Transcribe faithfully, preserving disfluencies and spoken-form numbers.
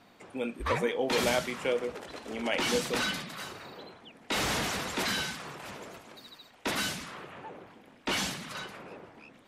when because they overlap each other, and you might miss them.